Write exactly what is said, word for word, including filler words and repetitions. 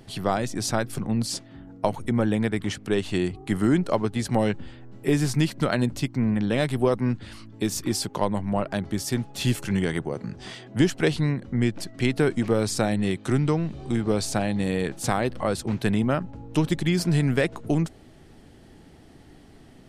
Ich weiß, ihr seid von uns auch immer längere Gespräche gewöhnt, aber diesmal ist es nicht nur einen Ticken länger geworden, es ist sogar noch mal ein bisschen tiefgründiger geworden. Wir sprechen mit Peter über seine Gründung, über seine Zeit als Unternehmer, durch die Krisen hinweg und